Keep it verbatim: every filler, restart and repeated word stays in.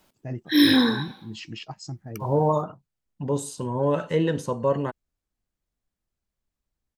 مختلفة، فاهم؟ مش مش أحسن ما حاجة. هو بص، ما هو ايه اللي مصبرنا